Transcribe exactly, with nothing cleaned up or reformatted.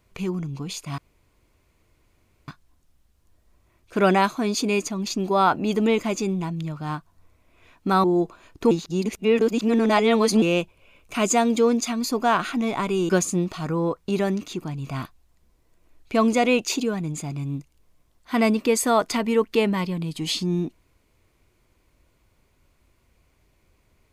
배우는 곳이다. 그러나 헌신의 정신과 믿음을 가진 남녀가 마오 도이기를 누나를 오중에 가장 좋은 장소가 하늘 아래 이것은 바로 이런 기관이다. 병자를 치료하는 자는 하나님께서 자비롭게 마련해 주신